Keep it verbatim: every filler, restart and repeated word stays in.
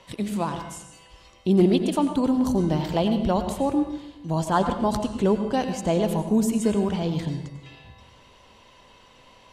aufwärts. In der Mitte des Turms kommt eine kleine Plattform, wo selber gemachte Glocken aus Teilen von Gusseisenrohr heichen.